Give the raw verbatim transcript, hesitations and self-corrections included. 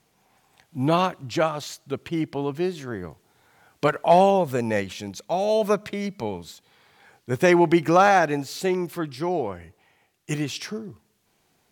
Not just the people of Israel, but all the nations, all the peoples, that they will be glad and sing for joy. It is true.